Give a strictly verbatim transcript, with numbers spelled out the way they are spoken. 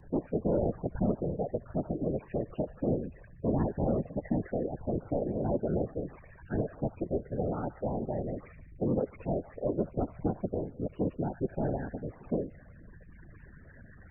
people of the country that the Clinton administration kept saying the white going to the country of controlling labour methods unacceptable to the large landowners, in which case it was not possible that things might be thrown out of the sea.